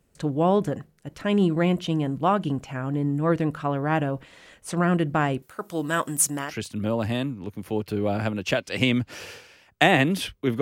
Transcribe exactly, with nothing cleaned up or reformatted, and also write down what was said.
to Walden, a tiny ranching and logging town in northern Colorado, surrounded by Purple Mountains. Matt Tristan Merlehan, looking forward to uh, having a chat to him. And we've got